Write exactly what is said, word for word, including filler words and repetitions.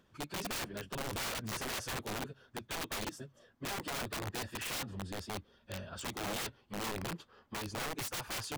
Porque a cidade, então, a desaceleração econômica de todo o país, né? Mesmo que ela não tenha fechado, vamos dizer assim, é, a sua economia em nenhum momento, mas não está fácil